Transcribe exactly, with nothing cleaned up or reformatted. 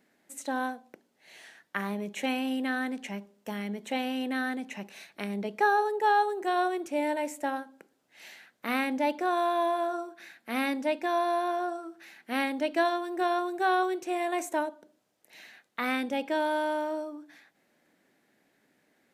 Stop. I'm a train on a track, I'm a train on a track, and I go and go and go until I stop. And I go, and I go, and I go and go and go until I stop. And I go,